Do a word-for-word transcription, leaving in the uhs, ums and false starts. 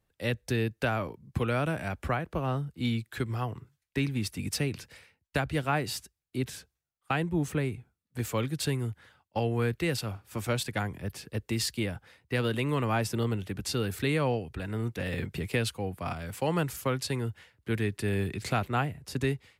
at øh, der på lørdag er Pride-parade i København, delvis digitalt. Der bliver rejst et regnbueflag ved Folketinget, og øh, det er så for første gang, at, at det sker. Det har været længe undervejs, det er noget, man har debatteret i flere år, blandt andet da Pia Kjærsgaard var formand for Folketinget, blev det et, øh, et klart nej til det.